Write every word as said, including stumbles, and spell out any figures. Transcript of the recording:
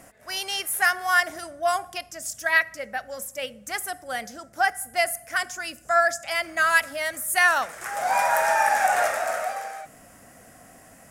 We need someone who won't get distracted but will stay disciplined, who puts this country first and not himself.